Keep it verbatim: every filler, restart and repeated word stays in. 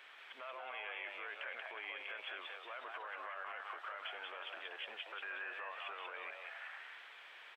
not only a very technically intensive laboratory environment for crime scene investigations, but it is also a